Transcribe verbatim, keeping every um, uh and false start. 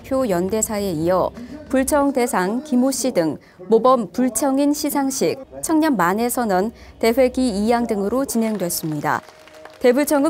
표 연대사에 이어 불청 대상 김호 씨 등 모범 불청인 시상식, 청년 만회선언, 대회기 이양 등으로 진행됐습니다. 대불청은